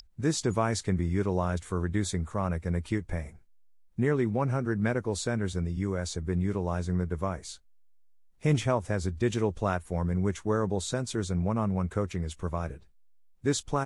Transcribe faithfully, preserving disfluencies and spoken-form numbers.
This device can be utilized for reducing chronic and acute pain. Nearly one hundred medical centers in the U S have been utilizing the device. Hinge Health has a digital platform in which wearable sensors and one-on-one coaching is provided. This platform